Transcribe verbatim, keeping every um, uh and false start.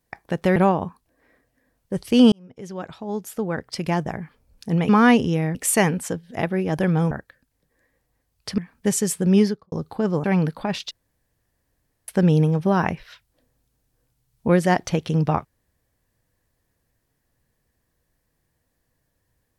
that they're at all. The theme is what holds the work together and makes my ear make sense of every other moment. To me, this is the musical equivalent during the question, the meaning of life. Or is that taking box?